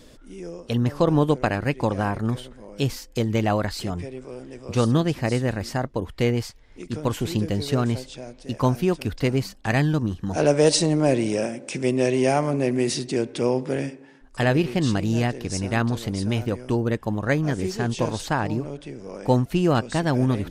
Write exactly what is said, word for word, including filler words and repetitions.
El mejor modo para recordarnos es el de la oración. Yo no dejaré de rezar por ustedes y por sus intenciones, y confío que ustedes harán lo mismo. A la Virgen María, que veneriamo nel mese di ottobre, a la Virgen María, que veneramos en el mes de octubre como Reina del Santo Rosario, confío a cada uno de ustedes